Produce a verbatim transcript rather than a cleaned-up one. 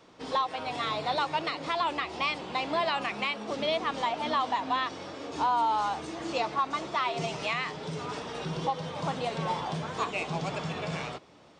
เราเป็นยังไงแล้วเราก็หนักถ้าเราหนักแน่นในเมื่อเราหนักแน่นคุณไม่ได้ทำอะไรให้เราแบบว่าเอ่อเสียความมั่นใจอะไรอย่างเงี้ยพบคนเดียวอยู่แล้วส่วนใหญ่เขาก็จะเป็นปัญหา